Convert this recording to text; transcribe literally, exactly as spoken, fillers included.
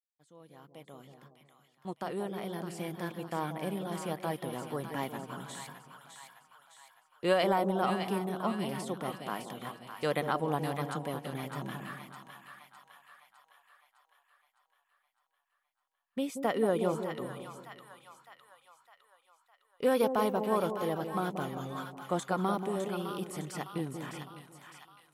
suojaa pedoilta, mutta yöllä elämiseen tarvitaan erilaisia taitoja kuin päivänvalossa. Yöeläimillä onkin omia supertaitoja, joiden avulla ne ovat sopeutuneet hämärään. Mistä yö johtuu? Yö ja päivä vuorottelevat maapallolla, koska maa pyörii itsensä ympäri.